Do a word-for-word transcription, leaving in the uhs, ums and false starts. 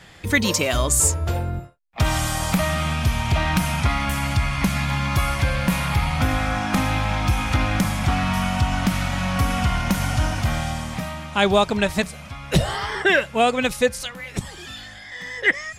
for details. Hi, welcome to Fitz. welcome to Fitz.